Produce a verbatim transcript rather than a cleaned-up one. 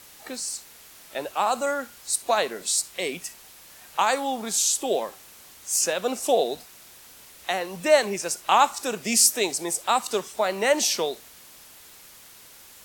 and other spiders ate, I will restore sevenfold. And then he says, after these things, means after financial